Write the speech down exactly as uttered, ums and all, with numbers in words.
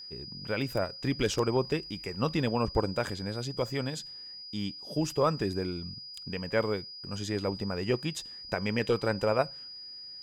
eh, realiza triple sobrebote y que no tiene buenos porcentajes en esas situaciones, y justo antes del, de meter, no sé si es la última de Jokic, también mete otra entrada